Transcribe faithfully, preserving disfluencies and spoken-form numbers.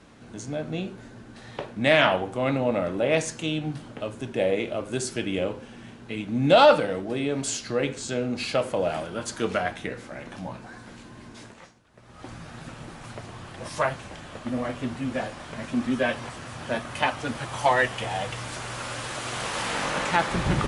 Isn't that neat? Now, we're going on our last game of the day of this video. Another Williams Strike Zone Shuffle Alley. Let's go back here, Frank. Come on. Well, Frank, you know I can do that. I can do that, that Captain Picard gag. Captain Picard.